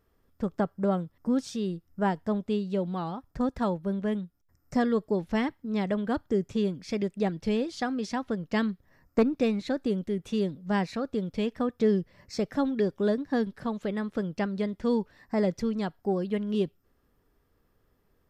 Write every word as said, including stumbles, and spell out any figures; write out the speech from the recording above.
thuộc tập đoàn Gucci và công ty dầu mỏ, thố thầu vân vân. Theo luật của Pháp, nhà đóng góp từ thiện sẽ được giảm thuế sáu mươi sáu phần trăm. Tính trên số tiền từ thiện và số tiền thuế khấu trừ sẽ không được lớn hơn không phẩy năm phần trăm doanh thu hay là thu nhập của doanh nghiệp.